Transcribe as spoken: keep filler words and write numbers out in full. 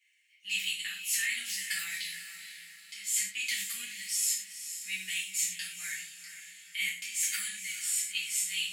Living outside of the garden, there's a bit of goodness remains in the world, and this goodness is named